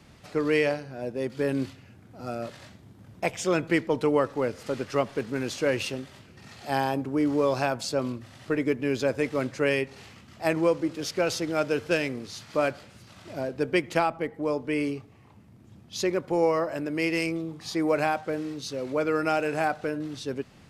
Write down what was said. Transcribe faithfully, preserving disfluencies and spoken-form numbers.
Korea, uh, they've been uh, excellent people to work with for the Trump administration, and we will have some pretty good news, I think, on trade, and we'll be discussing other things. But uh, the big topic will be Singapore and the meeting, see what happens, uh, whether or not it happens. If it